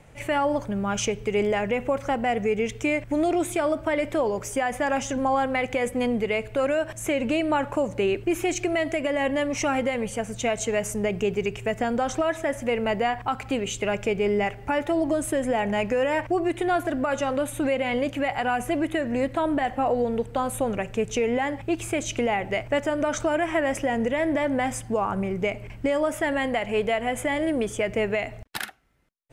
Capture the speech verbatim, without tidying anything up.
fəallıq nümayiş etdirirlər. Report xəbər verir ki, bunu Rusiyalı politoloq, Siyasi Araşdırmalar Mərkəzinin direktoru Sergey Markov deyib. Biz seçki məntəqələrinə müşahidə missiyası çərçivəsində gedirik. Vətəndaşlar səs vermədə aktiv iştirak edirlər. Politoloqun sözlərinə görə, bu bütün Azərbaycanda suverenlik və ərazi bütövlüyü tam bərpa olunduqdan sonra keçirilən ilk seçkilərdir. Vətəndaşları həvəsləndirən də məhz bu amildir. Leyla Səməndər, Heydər Həsənli, Missiya T V.